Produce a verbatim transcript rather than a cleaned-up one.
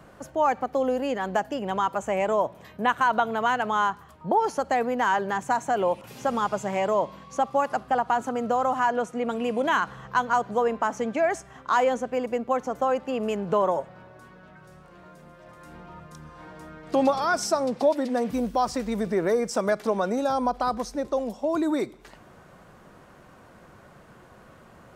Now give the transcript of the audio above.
Sport, patuloy rin ang dating ng mga pasahero. Nakabang naman ang mga bus sa terminal na sasalo sa mga pasahero. Sa Port of Calapan sa Mindoro, halos limang libo na ang outgoing passengers ayon sa Philippine Ports Authority, Mindoro. Tumaas ang COVID nineteen positivity rate sa Metro Manila matapos nitong Holy Week.